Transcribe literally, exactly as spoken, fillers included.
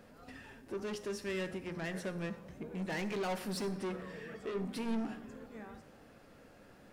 Dadurch, dass wir ja die gemeinsame hineingelaufen sind, die, im Team,